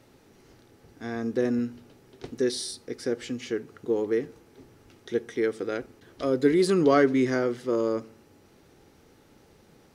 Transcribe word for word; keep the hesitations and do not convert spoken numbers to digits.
and then this exception should go away. Click clear for that. Uh, the reason why we have uh,